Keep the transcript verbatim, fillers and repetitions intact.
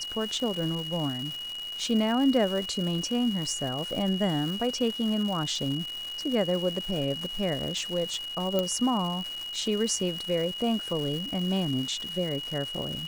poor children were born. She now endeavored to maintain herself and them by taking in washing, together with the pay of the parish, which, although small, she received very thankfully and managed very carefully.